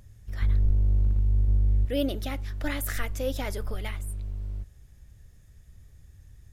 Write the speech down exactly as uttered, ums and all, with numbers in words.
کنم. روی نیمکت پر از خطای کج و کوله است.